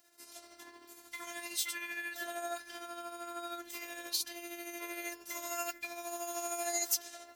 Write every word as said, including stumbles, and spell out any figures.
Praise to the holiest in the heights.